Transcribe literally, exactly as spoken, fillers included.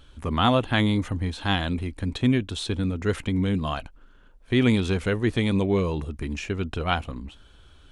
With the mallet hanging from his hand, he continued to sit in the drifting moonlight, feeling as if everything in the world had been shivered to atoms.